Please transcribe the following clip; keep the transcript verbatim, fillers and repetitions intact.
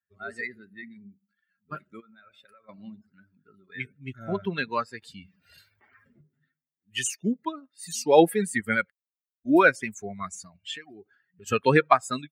Mas aí eu digo, mas, né, eu cheirava muito, né? Me, me ah. conta um negócio aqui. Desculpa se soar ofensivo, né? Chegou essa informação, chegou. Eu só tô repassando o que